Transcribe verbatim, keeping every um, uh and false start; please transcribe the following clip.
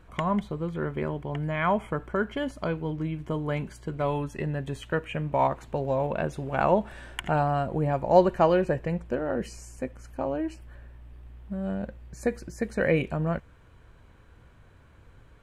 dot com. So those are available now for purchase. I will leave the links to those in the description box below as well. Uh, we have all the colors. I think there are six colors. Uh, six, six or eight. I'm not